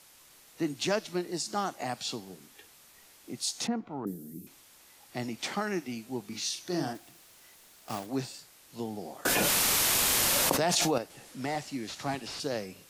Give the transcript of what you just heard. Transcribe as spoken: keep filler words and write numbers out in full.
then judgment is not absolute. It's temporary, and eternity will be spent uh, with the Lord. That's what Matthew is trying to say